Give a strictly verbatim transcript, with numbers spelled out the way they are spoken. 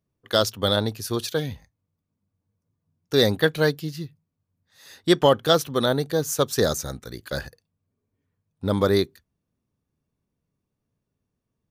Podcast بنانے کی سوچ رہے ہیں تو اینکر ٹرائی کیجیے۔ یہ پوڈکاسٹ بنانے کا سب سے آسان طریقہ ہے۔ نمبر ایک،